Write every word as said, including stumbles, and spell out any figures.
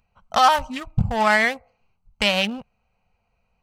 Oh, you poor thing.